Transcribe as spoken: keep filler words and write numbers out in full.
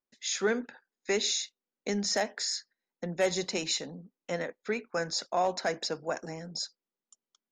shrimp, fish, insects, and vegetation, and it frequents all types of wetlands.